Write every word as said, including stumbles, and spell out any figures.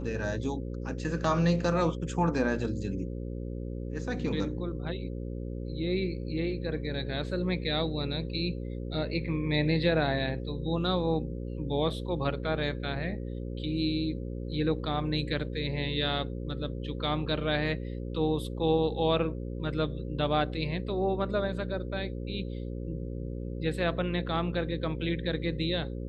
दे रहा है, जो अच्छे से काम नहीं कर रहा है उसको छोड़ दे रहा है जल्दी जल्दी। ऐसा क्यों कर? बिल्कुल भाई, यही यही करके रखा है। असल में क्या हुआ ना कि अ, एक मैनेजर आया है, तो वो ना वो बॉस को भरता रहता है कि ये लोग काम नहीं करते हैं, या मतलब जो काम कर रहा है तो उसको और मतलब दबाते हैं। तो वो मतलब ऐसा करता है कि जैसे अपन ने काम करके कंप्लीट करके दिया,